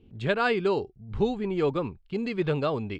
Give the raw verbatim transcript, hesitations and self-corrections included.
ఝెరాయిలో భూ వినియోగం కింది విధంగా ఉంది.